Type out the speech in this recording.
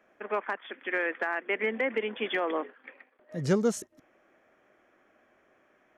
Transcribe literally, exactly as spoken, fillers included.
катышып жүрөбүз. Берлинде биринчи жолу. Жылдыз